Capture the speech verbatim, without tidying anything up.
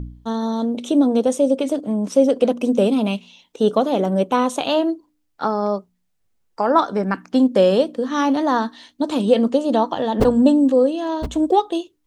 Ờ, khi mà người ta xây dựng cái dựng xây dựng cái đập kinh tế này này thì có thể là người ta sẽ ờ, có lợi về mặt kinh tế. Thứ hai nữa là nó thể hiện một cái gì đó gọi là đồng minh với ờ, Trung Quốc đi.